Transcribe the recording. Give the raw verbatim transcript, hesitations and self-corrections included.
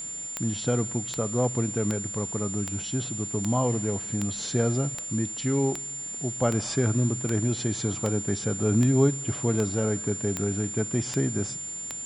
Ministério Público Estadual, por intermédio do Procurador de Justiça, doutor Mauro Delfino César, emitiu o parecer número três mil seiscentos e quarenta e sete barra dois mil e oito, de folha zero oitenta e dois a oitenta e seis, desse